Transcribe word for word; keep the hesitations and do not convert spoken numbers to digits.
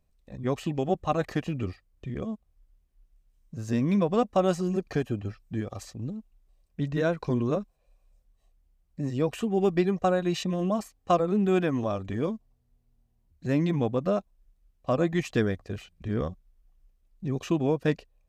Yani yoksul baba para kötüdür diyor. Zengin baba da parasızlık kötüdür diyor aslında. Bir diğer konuda yoksul baba benim parayla işim olmaz, paranın da önemi var diyor. Zengin baba da para güç demektir diyor. Yoksul baba pek